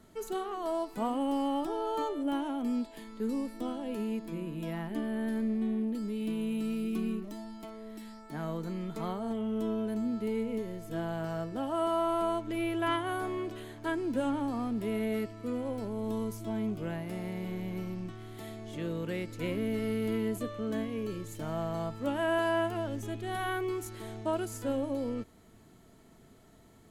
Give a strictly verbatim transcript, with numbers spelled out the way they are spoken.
of our land to fight the enemy. Now then Holland is a lovely land, and on it grows fine grain. Sure it is a place of residence for a soul